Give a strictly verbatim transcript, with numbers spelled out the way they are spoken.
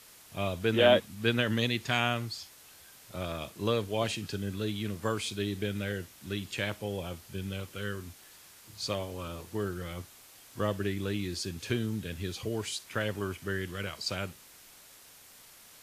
Uh, been yeah. there, been there many times. Uh, love Washington and Lee University. Been there at Lee Chapel. I've been out there and saw uh, where uh, Robert E. Lee is entombed, and his horse Traveler is buried right outside